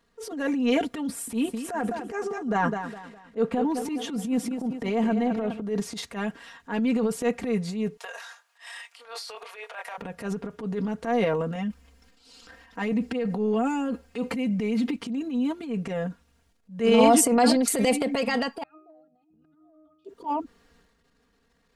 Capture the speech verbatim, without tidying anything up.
Um galinheiro, tem um sítio, sabe? Que casa não dá. Eu quero um sítiozinho assim com terra, né? Para poder ciscar. Amiga, você acredita que meu sogro veio para cá, para casa, para poder matar ela, né? Aí ele pegou, ah, eu criei desde pequenininha, amiga. Desde Nossa, imagino que você deve ter pegado até amor, né?